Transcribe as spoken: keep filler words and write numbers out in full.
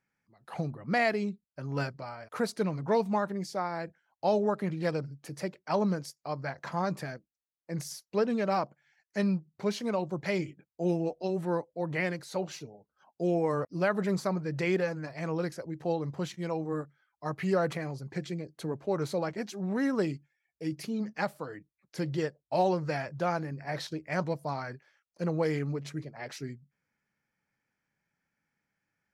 my homegirl Maddie, and led by Kristen on the growth marketing side, all working together to take elements of that content and splitting it up and pushing it over paid or over organic social, or leveraging some of the data and the analytics that we pull and pushing it over our P R channels and pitching it to reporters. So like, it's really a team effort to get all of that done and actually amplified in a way in which we can actually